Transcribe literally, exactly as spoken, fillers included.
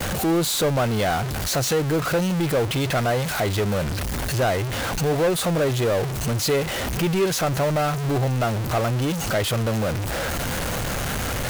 उस-जमानिया सासे गोख्रों बिगावथि थानाय आइजोमोन जाय मुगल साम्रायजोआव मोनसे गिदिर सानथावना बुहुमनां फालांगि गायसनदोंमोन।